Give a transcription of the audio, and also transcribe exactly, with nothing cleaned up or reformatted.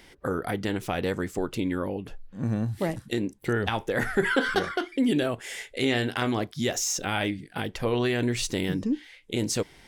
or identified every fourteen year old mm-hmm. right. in True. out there, yeah. you know, and I'm like, yes, I, I totally understand. Mm-hmm. And so